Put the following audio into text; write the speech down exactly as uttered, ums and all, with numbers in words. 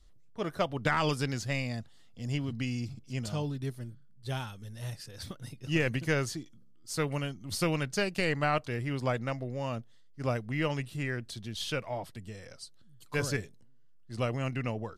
put a couple dollars in his hand, and he would be, you know, totally different job and access. Yeah, because he, so when it, so when the tech came out there, he was like, number one, he's like, we only here to just shut off the gas. That's Correct. It. He's like, we don't do no work.